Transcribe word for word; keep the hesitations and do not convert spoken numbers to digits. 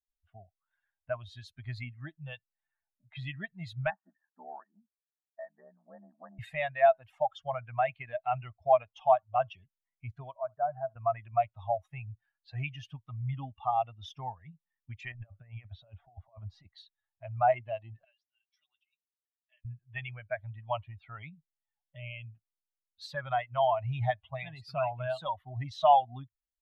before. That was just because he'd written it, because he'd written this massive story, and then when he, when he found out that Fox wanted to make it under quite a tight budget, he thought, I don't have the money to make the whole thing, so he just took the middle part of the story, which ended up being episode four, five, and six, and made that in, as the trilogy. And then he went back and did one, two, three, and seven, eight, nine. He had plans to make himself. Well, he sold Luke